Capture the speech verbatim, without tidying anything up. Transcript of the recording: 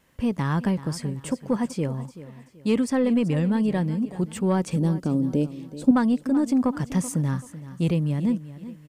앞에 나아갈 것을 촉구하지요. 예루살렘의 멸망이라는 고초와 재난 가운데 소망이 끊어진 것 같았으나 예레미야는